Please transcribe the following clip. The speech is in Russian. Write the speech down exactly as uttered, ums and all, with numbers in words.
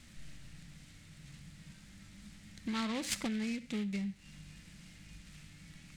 морозко на ютубе